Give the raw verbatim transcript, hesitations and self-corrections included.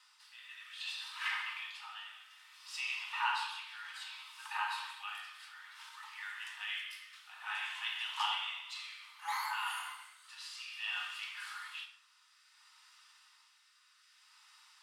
it was just a really good time seeing the pastors occur and seeing the pastors' wives occur that were here, and I, I, I delighted to, uh, to see them encouraged.